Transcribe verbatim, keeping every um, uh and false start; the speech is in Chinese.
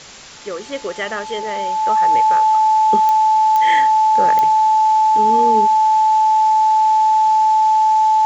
有一些国家到现在都还没办法。对，嗯。